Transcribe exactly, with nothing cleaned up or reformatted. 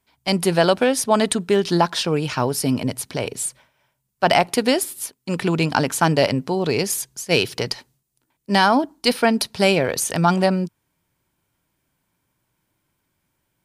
and developers wanted to build luxury housing in its place. But activists, including Alexander and Boris, saved it. Now, different players, among them